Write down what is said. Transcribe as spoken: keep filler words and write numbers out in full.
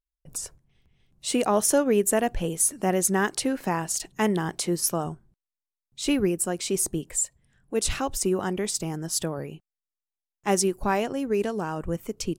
She also reads at a pace that is not too fast and not too slow. She reads like she speaks, which helps you understand the story. As you quietly read aloud with the teacher,